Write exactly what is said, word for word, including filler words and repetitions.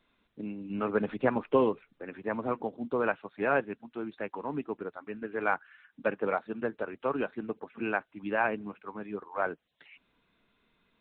nos beneficiamos todos, beneficiamos al conjunto de la sociedad desde el punto de vista económico, pero también desde la vertebración del territorio, haciendo posible la actividad en nuestro medio rural.